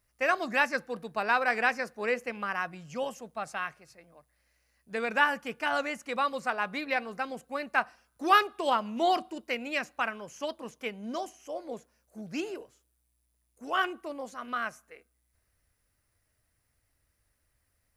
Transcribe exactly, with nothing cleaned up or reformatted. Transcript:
Te damos gracias por tu palabra, gracias por este maravilloso pasaje, Señor. De verdad que cada vez que vamos a la Biblia nos damos cuenta cuánto amor tú tenías para nosotros que no somos judíos. Cuánto nos amaste.